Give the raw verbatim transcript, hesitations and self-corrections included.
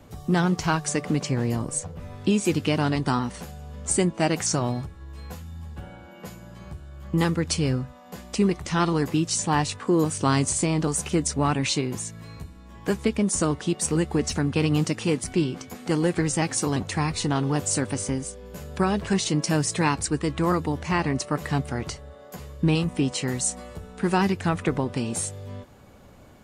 Non-toxic materials. Easy to get on and off. Synthetic sole. Number two. Tumic Toddler Beach slash Pool Slides Sandals Kids Water Shoes. The thickened sole keeps liquids from getting into kids' feet, delivers excellent traction on wet surfaces. Broad cushion toe straps with adorable patterns for comfort. Main features. Provide a comfortable base.